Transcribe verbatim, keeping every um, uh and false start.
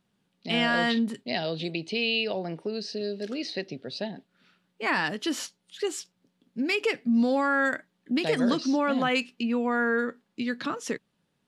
Yeah, and L G- yeah, L G B T, all inclusive, at least fifty percent. Yeah, just just make it more, make diverse. It look more yeah. like your your concert.